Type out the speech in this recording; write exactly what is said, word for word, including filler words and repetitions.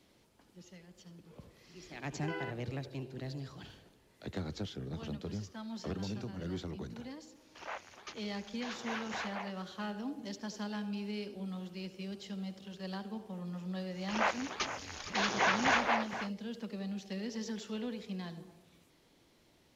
Se agachan. Se agachan para ver las pinturas mejor. Hay que agacharse, ¿verdad, José Antonio? Pues estamos a ver, un momento, María Luisa lo cuenta. Eh, aquí el suelo se ha rebajado. Esta sala mide unos dieciocho metros de largo por unos nueve de ancho. Y lo que tenemos aquí en el centro, esto que ven ustedes, es el suelo original.